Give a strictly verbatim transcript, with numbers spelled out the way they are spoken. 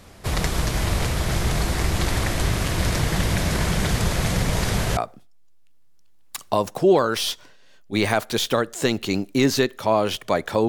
Of course, we have to start thinking, is it caused by COVID?